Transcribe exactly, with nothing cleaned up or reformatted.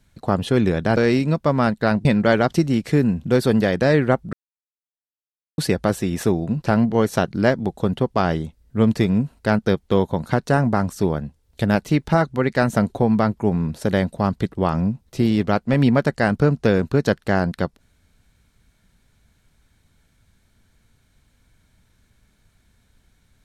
ความช่วยเหลือด้านงบประมาณกลางเห็นรายรับที่ดีขึ้นโดยส่วนใหญ่ได้รับผู้เสียภาษีสูงทั้งบริษัทและบุคคลทั่วไปรวมถึงการเติบโตของค่าจ้างบางส่วนขณะที่ภาคบริการสังคมบางกลุ่มแสดงความผิดหวังที่รัฐไม่มีมาตรการเพิ่มเติมเพื่อจัดการกับ